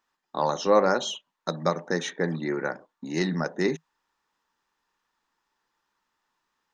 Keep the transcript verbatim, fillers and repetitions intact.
Aleshores, adverteix que el llibre i ell mateix